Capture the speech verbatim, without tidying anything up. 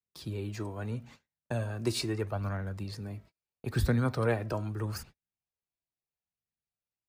chi è i giovani, eh, decide di abbandonare la Disney. E questo animatore è Don Bluth.